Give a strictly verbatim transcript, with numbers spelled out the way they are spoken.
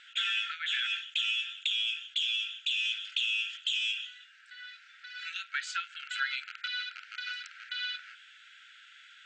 Look, my cell phone's ringing.